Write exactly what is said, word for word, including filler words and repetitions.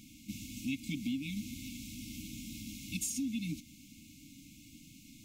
They could be there. It's still getting